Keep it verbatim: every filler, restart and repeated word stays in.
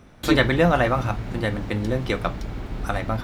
ส่วนใหญ่เป็นเรื่องอะไรบ้างครับส่วนใหญ่มันเป็นเรื่องเกี่ยวกับอะไรบ้าง